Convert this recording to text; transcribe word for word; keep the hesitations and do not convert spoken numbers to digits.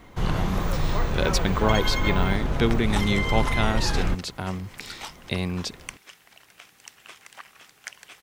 It's been great, you know, building a new podcast and um, and